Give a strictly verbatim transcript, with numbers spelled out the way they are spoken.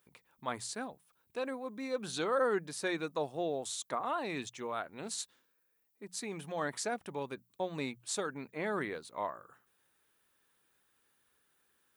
myself that it would be absurd to say that the whole sky is gelatinous. It seems more acceptable that only certain areas are.